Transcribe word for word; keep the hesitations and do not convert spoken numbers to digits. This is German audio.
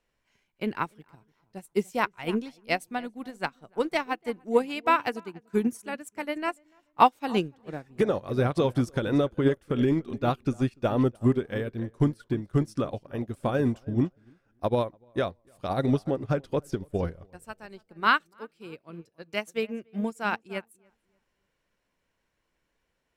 in Afrika. Das ist ja eigentlich erstmal 'ne gute Sache. Und er hat den Urheber, also den Künstler des Kalenders, auch verlinkt, oder wie? Genau, also er hatte auf dieses Kalenderprojekt verlinkt und dachte sich, damit würde er ja dem Kunst dem Künstler auch einen Gefallen tun. Aber ja, fragen muss man halt trotzdem vorher. Das hat er nicht gemacht, okay. Und äh, deswegen muss er jetzt